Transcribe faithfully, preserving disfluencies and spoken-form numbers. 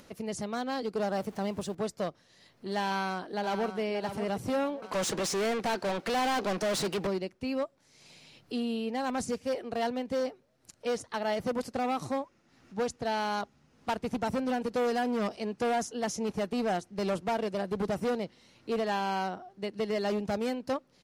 Este fin de semana yo quiero agradecer también, por supuesto, la, la labor de la, la Federación, con su presidenta, con Clara, con todo su equipo directivo. Y nada más, y es que realmente es agradecer vuestro trabajo, vuestra participación durante todo el año en todas las iniciativas de los barrios, de las diputaciones y de la, de, de, del ayuntamiento.